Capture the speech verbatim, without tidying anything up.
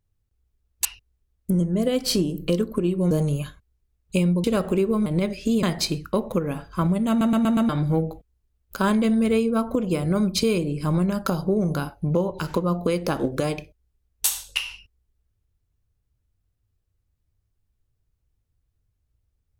Nimere ki erikuriibwa omu Tanzania? Emboga ekira kuriibwa n'ebihimba ki okra hamwe na muhogo kandi emmere ei bakurya n'omuceeri hamwe n'akahunga bo aku bakweta ugali.